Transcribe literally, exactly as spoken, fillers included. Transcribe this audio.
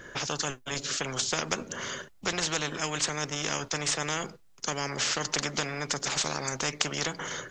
خططها ليك في المستقبل. بالنسبة للأول سنة دي أو تاني سنة، طبعا مش شرط جدا إن أنت تحصل على نتائج كبيرة،